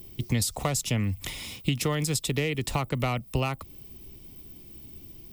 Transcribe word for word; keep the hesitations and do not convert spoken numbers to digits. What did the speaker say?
Weakness question. He joins us today to talk about Black